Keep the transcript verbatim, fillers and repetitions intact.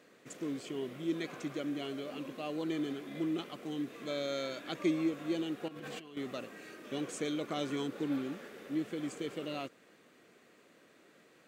exposition bii nekk ci Diamniadio en tout cas wane na ne mun na accueillir yeneen compétition yu bare donc c'est l'occasion pour ñun ñu féliciter fédération